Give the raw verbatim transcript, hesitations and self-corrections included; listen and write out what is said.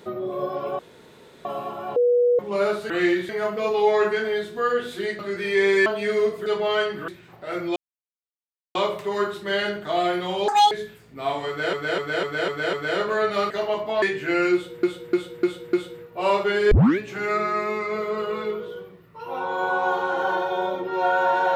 Blessed praising of the Lord and his mercy to the age on you through divine grace and love, love towards mankind always, now and ever, ever, ever, ever, ever, ever and not come upon ages of ages.